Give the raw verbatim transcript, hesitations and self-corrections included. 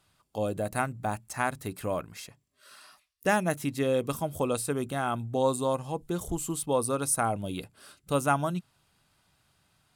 قاعدتاً بدتر تکرار میشه. در نتیجه بخوام خلاصه بگم، بازارها به خصوص بازار سرمایه تا زمانی